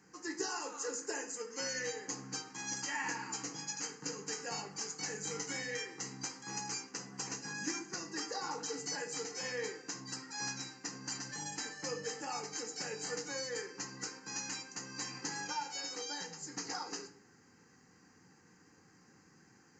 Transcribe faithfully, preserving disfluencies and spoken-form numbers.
Filthy dog just dance with me. Yeah. Filthy dog just dance with me. You filthy dog just dance with me. You filthy dog just dance with me. My little man to college.